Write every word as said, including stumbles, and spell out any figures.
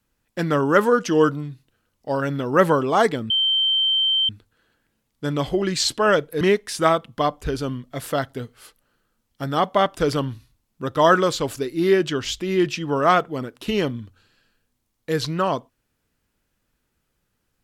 in the River Jordan or in the River Lagan, then the Holy Spirit makes that baptism effective. And that baptism, regardless of the age or stage you were at when it came, is not